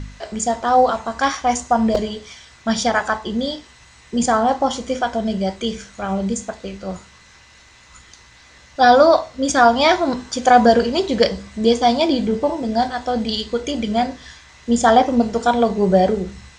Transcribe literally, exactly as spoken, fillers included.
bisa tahu apakah respon dari masyarakat ini misalnya positif atau negatif, kurang lebih seperti itu. Lalu misalnya citra baru ini juga biasanya didukung dengan atau diikuti dengan misalnya pembentukan logo baru.